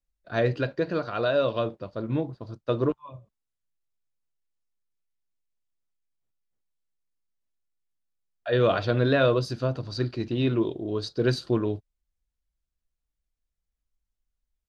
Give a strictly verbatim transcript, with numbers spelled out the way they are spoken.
هيتلكك لك على اي غلطه، فالموقف في التجربه. ايوه، عشان اللعبه بس فيها تفاصيل كتير و- وستريسفول و...